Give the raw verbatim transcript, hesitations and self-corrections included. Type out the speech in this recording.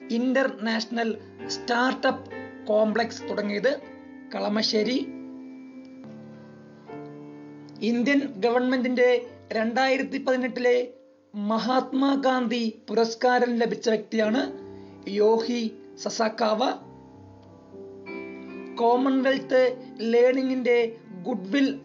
International startup complex തുടങ്ങിയത് Kalamassery. Indian ഗവൺമെന്റിന്റെ രണ്ടായിരത്തി പതിനെട്ടിലെ മഹാത്മാഗാന്ധി പുരസ്കാരം ലഭിച്ച വ്യക്തിയാണ് യോഹി സസാക്കാവ. കോമൺവെൽത്ത് ലേണിംഗിന്റെ ഗുഡ്വിൽ